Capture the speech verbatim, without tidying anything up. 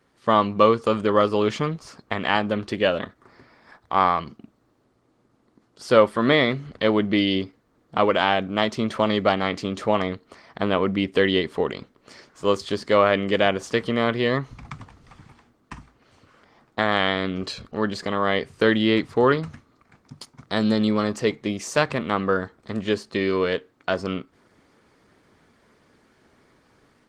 from both of the resolutions and add them together. Um, so for me, it would be, I would add nineteen twenty by nineteen twenty, and that would be thirty-eight forty. So let's just go ahead and get out a sticky note here. And we're just going to write thirty-eight forty. And then you want to take the second number and just do it as an